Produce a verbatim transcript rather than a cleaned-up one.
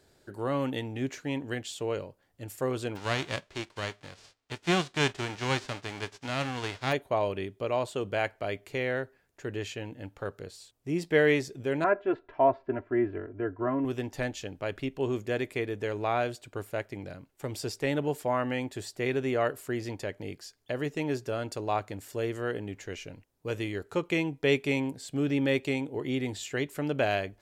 are grown in nutrient-rich soil and frozen right at peak ripeness. It feels good to enjoy something that's not only high quality, but also backed by care, tradition, and purpose. These berries, they're not just tossed in a freezer. They're grown with intention by people who've dedicated their lives to perfecting them. From sustainable farming to state-of-the-art freezing techniques, everything is done to lock in flavor and nutrition. Whether you're cooking, baking, smoothie making, or eating straight from the bag,